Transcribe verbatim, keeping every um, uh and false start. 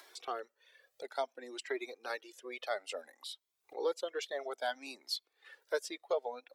This time, the company was trading at ninety-three times earnings. Well, let's understand what that means. That's the equivalent